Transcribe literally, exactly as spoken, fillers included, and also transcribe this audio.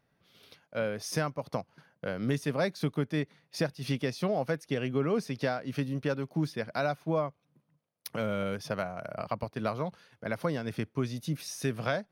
Euh, c'est important. Euh, mais c'est vrai que ce côté certification, en fait, ce qui est rigolo, c'est qu'il y a, il fait d'une pierre deux coups. C'est à la fois, euh, ça va rapporter de l'argent, mais à la fois, il y a un effet positif, c'est vrai.